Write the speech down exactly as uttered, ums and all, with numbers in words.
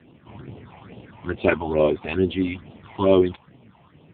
metabolized energy flow into